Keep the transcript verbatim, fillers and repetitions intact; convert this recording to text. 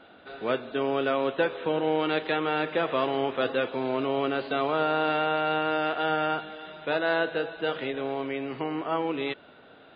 وَدُّوا لَوْ تَكْفُرُونَ كَمَا كَفَرُوا فَتَكُونُونَ سَوَاءً فَلَا تَتَّخِذُوا مِنْهُمْ أَوْلِيَاءَ